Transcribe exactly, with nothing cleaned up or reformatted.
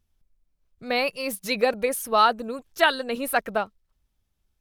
ਮੈਂ ਇਸ ਜਿਗਰ ਦੇ ਸੁਆਦ ਨੂੰ ਝੱਲ ਨਹੀਂ ਸਕਦਾ।